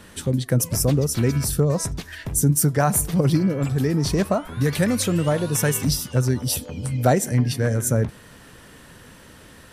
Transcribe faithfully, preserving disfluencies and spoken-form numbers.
Ich freue mich ganz besonders. Ladies First sind zu Gast Pauline und Helene Schäfer. Wir kennen uns schon eine Weile, das heißt, ich, also ich weiß eigentlich, wer ihr seid.